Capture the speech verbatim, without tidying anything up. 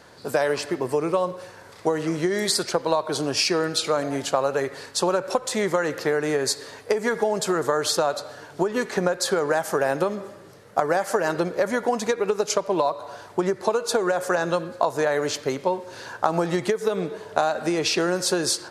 that the Irish people voted on, where you use the triple lock as an assurance around neutrality. So what I put to you very clearly is, if you're going to reverse that, will you commit to a referendum? A referendum, if you're going to get rid of the triple lock, will you put it to a referendum of the Irish people? And will you give them uh, the assurances